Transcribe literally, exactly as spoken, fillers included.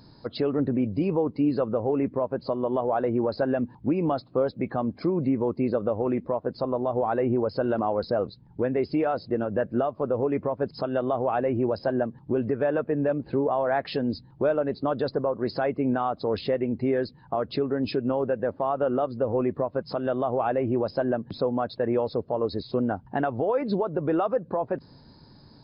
For children to be devotees of the Holy Prophet sallallahu alaihi wasallam, we must first become true devotees of the Holy Prophet sallallahu alaihi wasallam ourselves. When they see us, you know, that love for the Holy Prophet sallallahu alaihi wasallam will develop in them through our actions. Well, and it's not just about reciting naats or shedding tears. Our children should know that their father loves the Holy Prophet sallallahu alaihi wasallam so much that he also follows his sunnah and avoids what the beloved Prophet